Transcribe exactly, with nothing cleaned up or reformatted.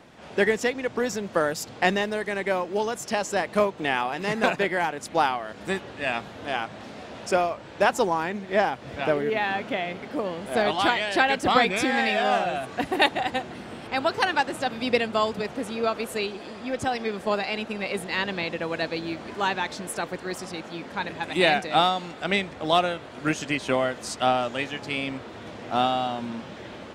They're going to take me to prison first, and then they're going to go, well, let's test that Coke now, and then they'll figure out it's flour. Yeah, yeah. So that's a line, yeah. Yeah, that we yeah okay, cool. Yeah. So like try, it. try not to break too many yeah. laws. And what kind of other stuff have you been involved with? Because you obviously, you were telling me before that anything that isn't animated or whatever, you live action stuff with Rooster Teeth, you kind of have a yeah, hand in. Yeah, um, I mean, a lot of Rooster Teeth shorts, uh, Laser Team, um,